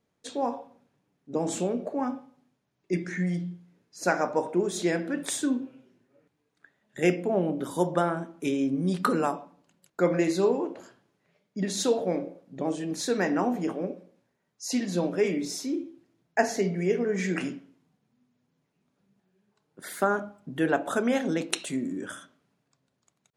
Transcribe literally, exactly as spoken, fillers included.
soi, dans son coin. Et puis, ça rapporte aussi un peu de sous. Répondent Robin et Nicolas. Comme les autres, ils sauront, dans une semaine environ, s'ils ont réussi à séduire le jury. Fin de la première lecture.